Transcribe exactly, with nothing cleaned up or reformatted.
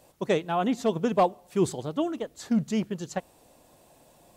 Okay, now I need to talk a bit about fuel cells. I don't want to get too deep into tech.